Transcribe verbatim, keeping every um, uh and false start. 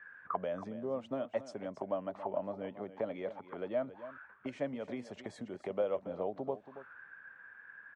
a benzinből, most nagyon egyszerűen próbálom megfogalmazni, hogy, hogy tényleg érthető legyen, és emiatt részecske szűrőt kell belerakni az autóba,